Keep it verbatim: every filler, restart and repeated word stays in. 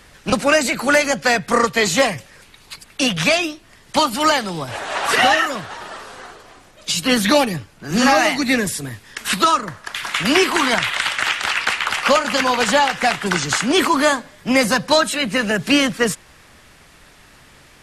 Но понеже колегата е протеже и гей, позволено му е. Второ, ще изгоня. Нова година сме. Второ, никога, хората ме уважават, както виждаш, никога не започвайте да пиете